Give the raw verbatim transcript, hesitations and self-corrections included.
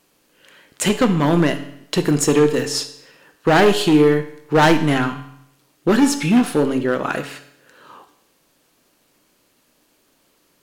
Take a moment to consider this, right here, right now. What is beautiful in your life?